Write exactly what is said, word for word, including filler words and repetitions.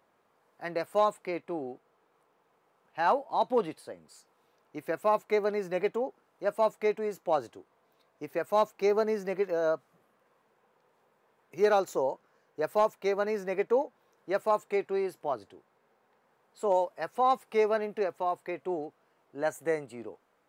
and f of k two have opposite signs. If f of k one is negative, f of k two is positive. If f of k one is negative, uh, here also f of k one is negative, f of k two is positive. So, f of k one into f of k two less than zero.